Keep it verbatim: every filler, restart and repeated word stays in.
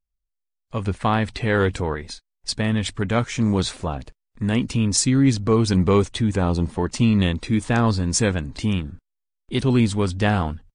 Of the five territories, Spanish production was flat, nineteen series bows in both two thousand fourteen and two thousand seventeen. Italy's was down,